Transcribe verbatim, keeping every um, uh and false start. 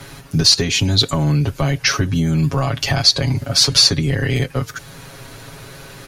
The station is owned by Tribune Broadcasting, a subsidiary of